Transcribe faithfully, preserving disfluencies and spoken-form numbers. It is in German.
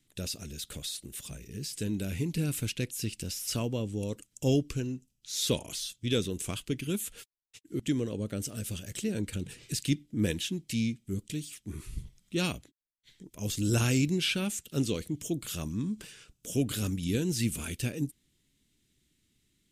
dass alles kostenfrei ist, denn dahinter versteckt sich das Zauberwort Open Source. Wieder so ein Fachbegriff, den man aber ganz einfach erklären kann. Es gibt Menschen, die wirklich, ja, aus Leidenschaft an solchen Programmen programmieren, sie weiterentwickeln.